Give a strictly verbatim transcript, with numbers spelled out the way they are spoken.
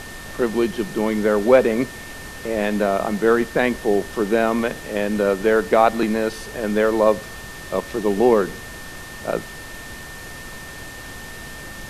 privilege of doing their wedding, and uh, I'm very thankful for them and uh, their godliness and their love uh, for the Lord. Uh,